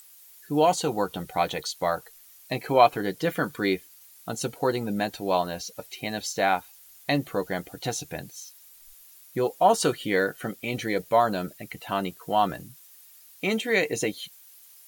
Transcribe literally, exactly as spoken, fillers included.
who also worked on Project Spark and co-authored a different brief on supporting the mental wellness of TANF staff and program participants. You'll also hear from Andrea Barnum and Katani Kwaman. Andrea is a